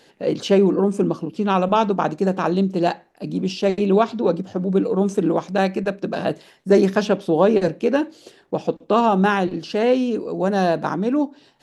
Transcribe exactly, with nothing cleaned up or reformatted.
الشاي والقرنفل مخلوطين على بعض، وبعد كده اتعلمت لا اجيب الشاي لوحده واجيب حبوب القرنفل لوحدها كده، بتبقى زي خشب صغير كده، واحطها مع الشاي وانا بعمله.